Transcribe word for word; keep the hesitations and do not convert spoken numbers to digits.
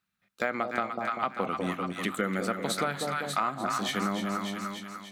témata a podobně. Děkujeme za poslech a naslyšenou.